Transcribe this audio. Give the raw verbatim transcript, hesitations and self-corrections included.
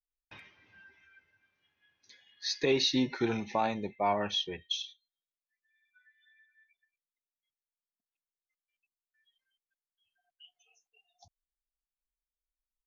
Stacy couldn't find the power switch.